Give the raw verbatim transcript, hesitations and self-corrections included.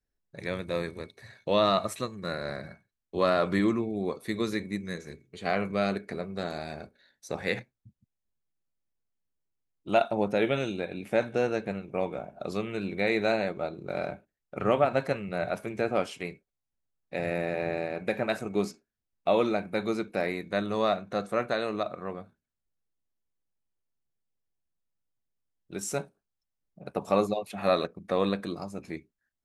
جامد أوي بجد. هو أصلا آه، وبيقولوا في جزء جديد نازل، مش عارف بقى هل الكلام ده صحيح. لا هو تقريبا ال- اللي فات ده ده كان الرابع، أظن اللي جاي ده هيبقى ال- الرابع. ده كان ألفين وتلاتة وعشرين. آه، ده كان آخر جزء. أقول لك ده الجزء بتاع إيه، ده اللي هو أنت اتفرجت عليه ولا لأ الرابع؟ لسه. طب خلاص، ده مش هحرق لك، كنت أقول لك اللي حصل فيه.